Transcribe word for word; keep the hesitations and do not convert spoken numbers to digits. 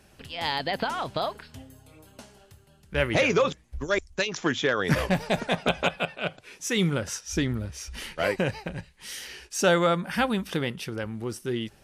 Yeah, that's all, folks. There we hey, go. Those are great. Thanks for sharing them. Seamless, seamless. Right. So um, how influential then was the